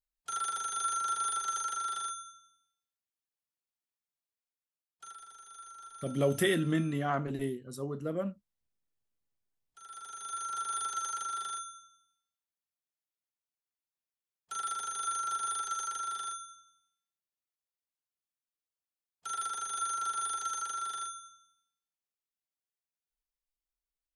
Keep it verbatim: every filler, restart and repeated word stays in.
طب لو تقل مني اعمل ايه؟ ازود لبن؟